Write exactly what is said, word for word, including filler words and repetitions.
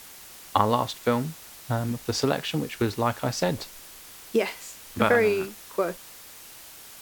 our last film um, of the selection, which was Like I Said. Yes, very quirky.